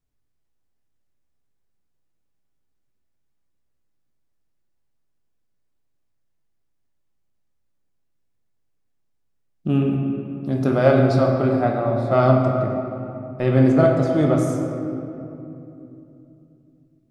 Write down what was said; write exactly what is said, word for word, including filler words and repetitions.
امم. انت البياع اللي بيسوق كل حاجة، اه فهمتك كده. هي بالنسبة لك تسويق بس.